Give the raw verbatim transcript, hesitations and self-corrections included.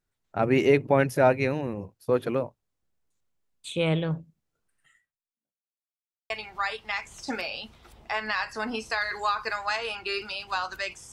अभी एक पॉइंट से आगे हूँ, सोच लो। चलो। Getting right next to me, and that's when he started walking away and gave me, well, the big